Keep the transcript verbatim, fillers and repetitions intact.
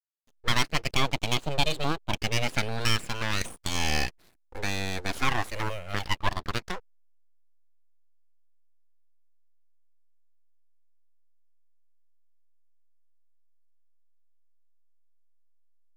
la verdad que tengo que tener senderismo porque vives en una zona este, de, de cerro, si no me recuerdo, ¿correcto?